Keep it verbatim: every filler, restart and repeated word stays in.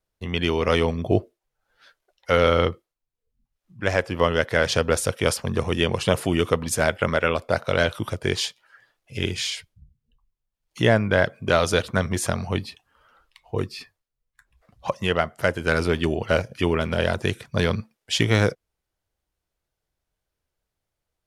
egy millió rajongó. Ö, lehet, hogy valamivel kevesebb lesz, aki azt mondja, hogy én most nem fújjuk a Blizzardra, mert eladták a lelküket, és, és ilyen, de, de azért nem hiszem, hogy, hogy ha, nyilván feltételező, hogy jó, jó lenne a játék. Nagyon siker.